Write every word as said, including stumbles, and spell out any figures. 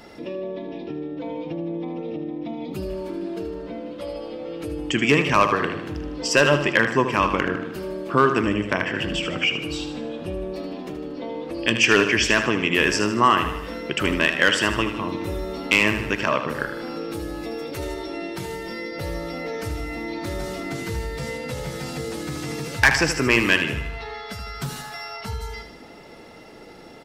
To begin calibrating, set up the airflow calibrator per the manufacturer's instructions. Ensure that your sampling media is in line between the air sampling pump and the calibrator. Access the main menu.